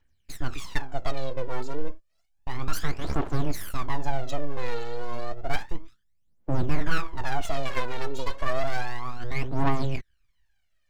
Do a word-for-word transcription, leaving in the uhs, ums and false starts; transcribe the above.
مفيش حد تاني بيبوظلي، يعني بس هتدخل خالص بنزل الجيم براحتي وبرجع مبعملش أي حاجة، بمشي أكتر ورا نايم